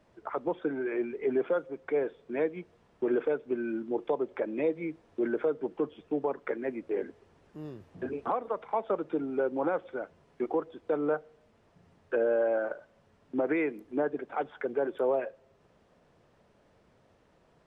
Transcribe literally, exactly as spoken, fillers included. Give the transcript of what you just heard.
هتبص اللي فاز بالكاس نادي، واللي فاز بالمرتبط كان نادي، واللي فاز ببطوله السوبر كان نادي ثالث. النهارده اتحصرت المنافسه في كره السله آه ما بين نادي الاتحاد السكندري سواء